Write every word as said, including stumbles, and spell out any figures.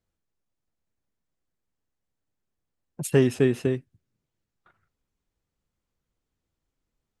Sei, sei, sei.